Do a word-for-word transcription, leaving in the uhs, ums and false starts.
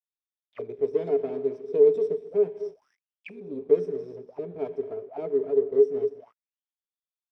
and because they're not boundaries, so it just affects even the businesses impacted by every other business.